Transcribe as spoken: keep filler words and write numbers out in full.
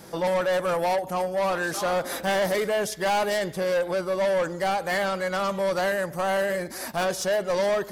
The Lord ever walked on water, so uh, he just got into it with the Lord and got down and humble there in prayer and uh, said, the Lord